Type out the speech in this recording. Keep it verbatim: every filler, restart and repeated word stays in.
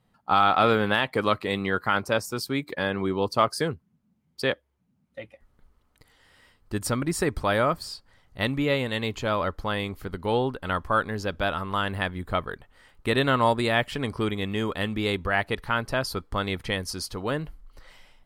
Uh, other than that, good luck in your contest this week, and we will talk soon. See ya. Take care. Did somebody say playoffs? N B A and N H L are playing for the gold, and our partners at BetOnline have you covered. Get in on all the action, including a new N B A bracket contest with plenty of chances to win.